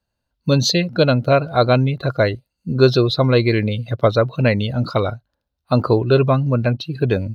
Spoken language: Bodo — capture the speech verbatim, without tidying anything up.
मोनसे गोनांथार आगाननि थाखाय गोजौ सामलायगिरिनि हेफाजाब होनायनि आंखाला आंखौ लोरबां मोन्दांथि होदों।